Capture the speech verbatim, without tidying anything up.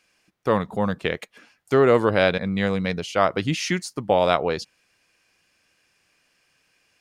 throwing a corner kick, threw it overhead and nearly made the shot. But he shoots the ball that way.